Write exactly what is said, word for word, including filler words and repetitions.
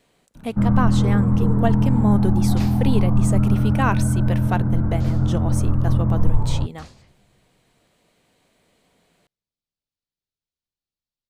è capace anche in qualche modo di soffrire, di sacrificarsi per far del bene a Josie, la sua padroncina.